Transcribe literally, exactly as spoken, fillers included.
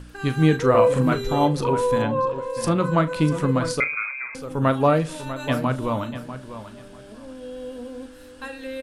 Give me a draught from my palms, O Finn, son of my king, from my son, for my life and my dwelling.